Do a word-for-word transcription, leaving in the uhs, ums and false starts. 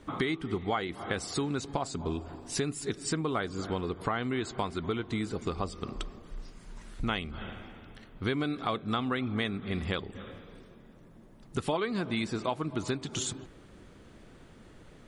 pay to the wife as soon as possible, since it symbolizes one of the primary responsibilities of the husband. nine. Women outnumbering men in hell. The following hadith is often presented to